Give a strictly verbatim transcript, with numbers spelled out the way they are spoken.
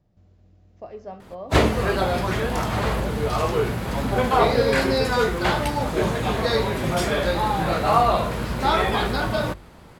For example,